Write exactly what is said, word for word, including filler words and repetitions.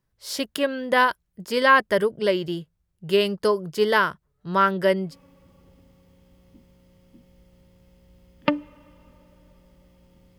ꯁꯤꯛꯀꯤꯝꯗ ꯖꯤꯂꯥ ꯇꯔꯨꯛ ꯂꯩꯔꯤ, ꯒꯦꯡꯇꯣꯛ ꯖꯤꯂꯥ, ꯃꯥꯡꯒꯟ